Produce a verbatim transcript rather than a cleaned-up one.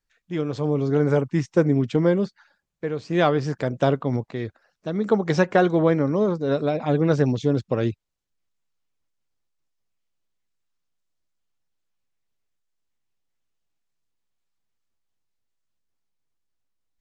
Digo, no somos los grandes artistas, ni mucho menos, pero sí a veces cantar como que, también como que saca algo bueno, ¿no? La- la- algunas emociones por ahí.